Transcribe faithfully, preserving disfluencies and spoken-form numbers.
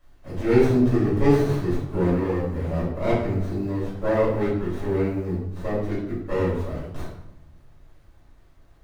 Adjacent to the physicist corridor of the heart, Atkinson was proudly pursuing the subject of parasites.